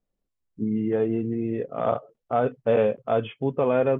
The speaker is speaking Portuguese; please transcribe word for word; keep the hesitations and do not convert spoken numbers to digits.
E aí ele, a, a, é, a disputa lá era